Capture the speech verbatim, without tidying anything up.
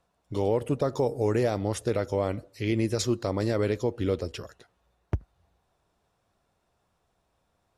Gogortutako orea mozterakoan egin itzazu tamaina bereko pilotatxoak.